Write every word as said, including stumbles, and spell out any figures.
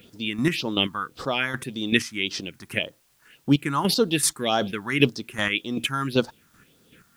the initial number prior to the initiation of decay. We can also describe the rate of decay in terms of